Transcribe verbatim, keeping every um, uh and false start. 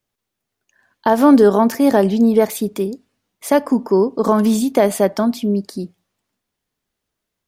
Avant de rentrer à l'université, Sakuko rend visite à sa tante Miki.